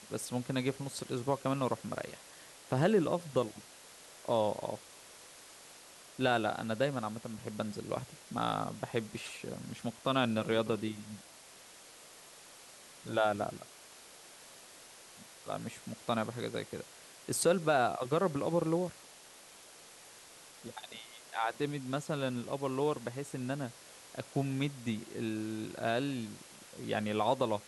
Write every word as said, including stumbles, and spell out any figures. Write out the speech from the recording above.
بس ممكن اجي في نص الاسبوع كمان واروح مريح. فهل الافضل؟ اه اه. لا لا، انا دايما عامه بحب انزل لوحدي، ما بحبش، مش مقتنع ان الرياضه دي. لا لا لا. لا مش مقتنع بحاجه زي كده. السؤال بقى، اجرب الابر لور؟ يعني اعتمد مثلا الابر لور بحيث ان انا اكون مدي الاقل، يعني العضله